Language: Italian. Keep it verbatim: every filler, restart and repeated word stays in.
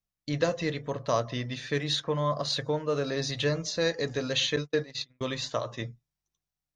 I dati riportati differiscono a seconda delle esigenze e delle scelte dei singoli Stati.